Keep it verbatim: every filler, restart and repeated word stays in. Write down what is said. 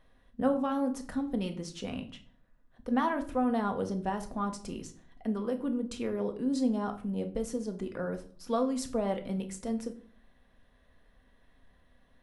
No violence accompanied this change. The matter thrown out was in vast quantities, and the liquid material oozing out from the abysses of the earth slowly spread in extensive